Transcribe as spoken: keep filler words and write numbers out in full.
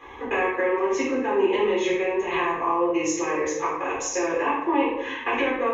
background. Once you click on the image, you're going to have all of these sliders pop up. So at that point, after I've got